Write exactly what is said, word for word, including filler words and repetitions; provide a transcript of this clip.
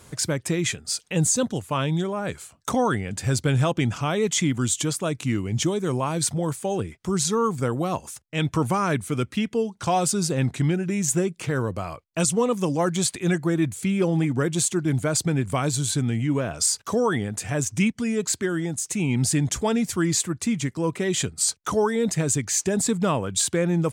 expectations, and simplifying your life. Corient has been helping high achievers just like you enjoy their lives more fully, preserve their wealth, and provide for the people, causes, and communities they care about. As one of the largest integrated fee-only registered investment advisors in the U S, Corient has deeply experienced teams in twenty-three strategic locations. Corient has extensive knowledge spanning the